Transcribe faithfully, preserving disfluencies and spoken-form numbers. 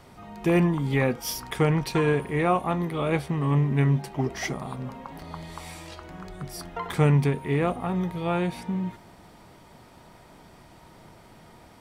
Denn jetzt könnte er angreifen und nimmt gut Schaden. Jetzt könnte er angreifen.